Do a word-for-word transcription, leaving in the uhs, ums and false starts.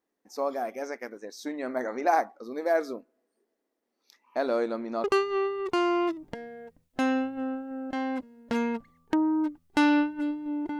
szolgálják ezeket, ezért szűnjön meg a világ, az univerzum. Elajla minat.